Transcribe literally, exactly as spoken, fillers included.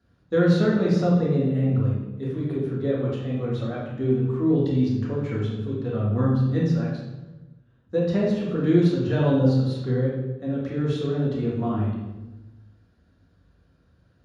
There is certainly something in angling. If we could forget which anglers are apt to do the cruelties and tortures inflicted on worms and insects, that tends to produce a gentleness of spirit and a pure serenity of mind.